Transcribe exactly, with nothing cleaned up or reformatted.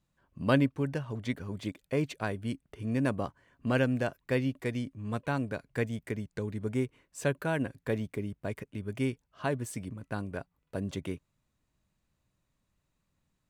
ꯃꯅꯤꯄꯨꯔꯗ ꯍꯧꯖꯤꯛ ꯍꯧꯖꯤꯛ ꯑꯩꯆ ꯑꯥꯏ ꯚꯤ ꯊꯤꯡꯅꯅꯕ ꯃꯔꯝꯗ ꯀꯔꯤ ꯀꯔꯤ ꯃꯇꯥꯡꯗ ꯀꯔꯤ ꯀꯔꯤ ꯇꯧꯔꯤꯕꯒꯦ ꯁꯔꯀꯥꯔꯅ ꯀꯔꯤ ꯀꯔꯤ ꯄꯥꯏꯈꯠꯂꯤꯕꯒꯦ ꯍꯥꯏꯕꯁꯤꯒꯤ ꯃꯇꯥꯡꯗ ꯄꯟꯖꯒꯦ꯫